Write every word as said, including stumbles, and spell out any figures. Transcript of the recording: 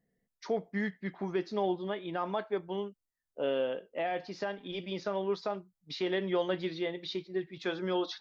çok büyük bir kuvvetin olduğuna inanmak ve bunun e, eğer ki sen iyi bir insan olursan bir şeylerin yoluna gireceğini, bir şekilde bir çözüm yolu